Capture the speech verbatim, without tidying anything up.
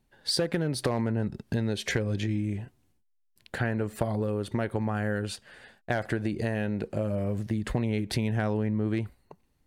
second installment in, in this trilogy kind of follows Michael Myers after the end of the twenty eighteen Halloween movie.